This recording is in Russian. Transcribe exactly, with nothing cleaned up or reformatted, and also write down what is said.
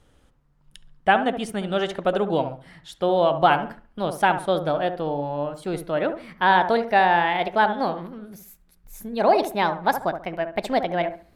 Там написано немножечко по-другому, что банк, ну, сам создал эту всю историю, а только реклам, ну, ролик снял, Восход, как бы, почему я это говорю?